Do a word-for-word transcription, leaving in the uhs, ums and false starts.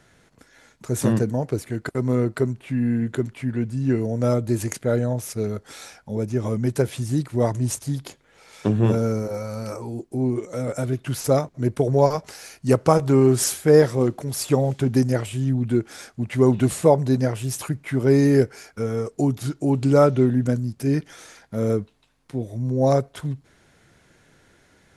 Très Mm. certainement, parce que comme, euh, comme tu, comme tu le dis, euh, on a des expériences, euh, on va dire, euh, métaphysiques, voire mystiques, Mhm. euh, au- au- euh, avec tout ça. Mais pour moi, il n'y a pas de sphère euh, consciente d'énergie ou de, ou, tu vois, ou de forme d'énergie structurée euh, au, au-delà de l'humanité. Euh, pour moi, tout